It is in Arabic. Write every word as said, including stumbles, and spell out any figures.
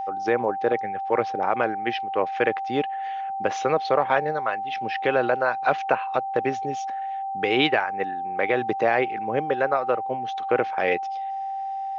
زي ما قُلت لك إن فرص العمل مش متوفّرة كتير، بس أنا بصراحة يعني أنا ما عنديش مشكلة إن أنا أفتح حتى business بعيد عن المجال بتاعي، المهم اللي أنا أقدر أكون مستقر في حياتي.